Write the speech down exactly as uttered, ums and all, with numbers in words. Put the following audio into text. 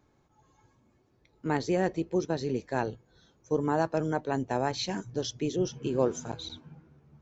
Masia de tipus basilical, formada per una planta baixa, dos pisos i golfes.